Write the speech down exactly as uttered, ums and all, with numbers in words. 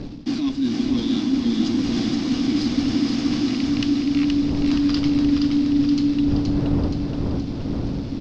confident that we'll, uh, we'll enjoy it.